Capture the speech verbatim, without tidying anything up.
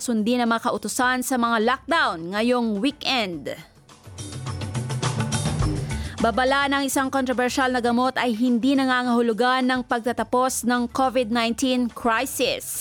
Sundin ang mga kautusan sa mga lockdown ngayong weekend. Babala ng isang kontrobersyal na gamot ay hindi nangangahulugan ng pagtatapos ng COVID nineteen crisis.